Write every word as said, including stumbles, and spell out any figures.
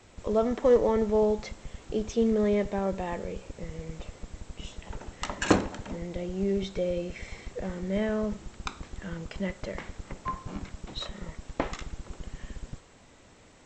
eleven point one volt, eighteen milliamp hour battery, and just, and I used a uh, male um, connector. So